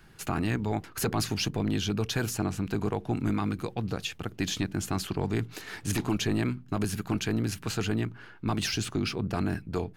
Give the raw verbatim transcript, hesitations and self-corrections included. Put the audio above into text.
stanie, bo chcę Państwu przypomnieć, że do czerwca następnego roku my mamy go oddać praktycznie, ten stan surowy, z wykończeniem, nawet z wykończeniem, z wyposażeniem, ma być wszystko już oddane do